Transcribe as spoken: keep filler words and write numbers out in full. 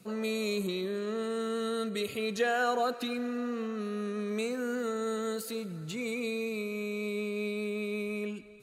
بحجارة من سجيل